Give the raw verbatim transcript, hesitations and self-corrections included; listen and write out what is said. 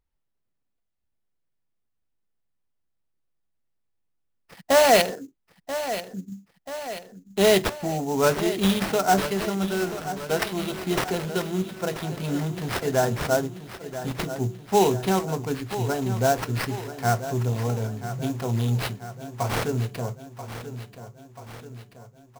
É, é, tipo, às vezes- e isso acho que essa é uma das, das filosofias que ajuda muito pra quem tem muita ansiedade, sabe? E tipo, pô, tem alguma coisa que vai mudar se você ficar toda hora mentalmente passando aquela, passando aquela, passando aquela.